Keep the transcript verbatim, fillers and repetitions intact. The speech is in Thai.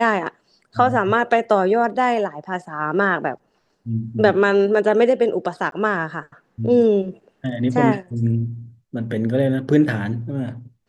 ได้อ่ะเขาสามารถไปต่อยอดได้หลายภาษามากแบบแบบมันมันจะไม่ได้เป็นอุปสรรคมากค่ะอืมอันนี้เป็นมันเป็นก็เลยนะพื้นฐานใช่ไหม